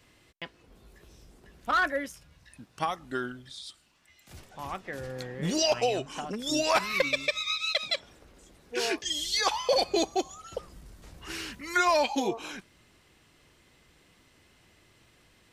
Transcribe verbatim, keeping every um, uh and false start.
Poggers. Poggers. Poggers. Whoa! What? Yo! No!